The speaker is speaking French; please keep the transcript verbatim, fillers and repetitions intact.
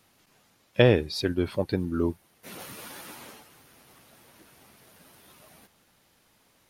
Eh ! celle de Fontainebleau !